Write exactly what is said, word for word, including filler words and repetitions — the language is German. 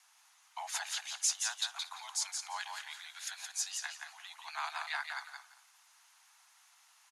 Auffällig platziert am kurzen Gebäudeflügel befindet sich ein polygonaler Erker.